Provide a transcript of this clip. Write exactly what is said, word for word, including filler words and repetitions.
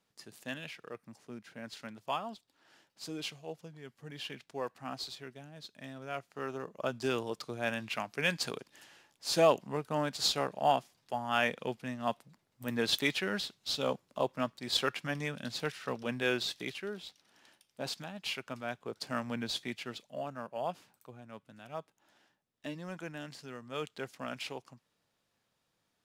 to finish or conclude transferring the files. So this should hopefully be a pretty straightforward process here, guys. And without further ado, let's go ahead and jump right into it. So we're going to start off by opening up Windows Features. So open up the search menu and search for Windows Features. Best match should come back with turn Windows Features on or off. Go ahead and open that up. And you want to go down to the Remote Differential